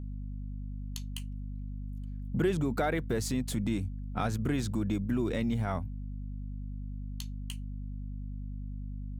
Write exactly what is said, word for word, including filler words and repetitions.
Breeze go carry person today, as breeze go dey blow anyhow.